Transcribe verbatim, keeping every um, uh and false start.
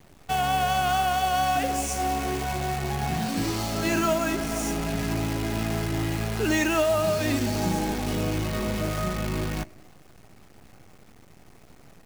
Leroy, Leroy.